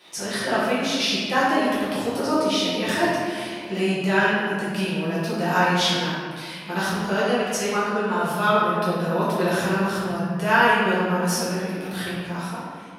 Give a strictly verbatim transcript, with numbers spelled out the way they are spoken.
צריך להבין ששיטת ההתפתחות הזאת היא שייכת לעידן הדגים או לתודעה הישנה. אנחנו כרגע נמצאים רק במעבר בין תודעות, ולכן אנחנו עדיין ברמה מסוימת מתפתחים ככה.